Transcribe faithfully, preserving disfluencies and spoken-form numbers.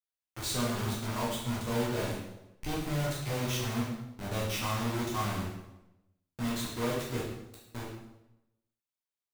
The sun was out all day, keeping out occasionally and then shining all the time. It makes a great difference.